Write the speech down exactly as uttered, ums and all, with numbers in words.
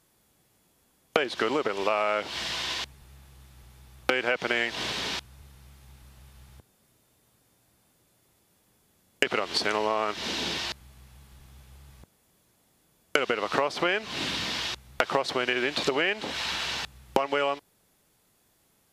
Speed's good, a little bit low. Speed happening. Keep it on the centre line. A little bit of a crosswind. A crosswind is into the wind. One wheel on.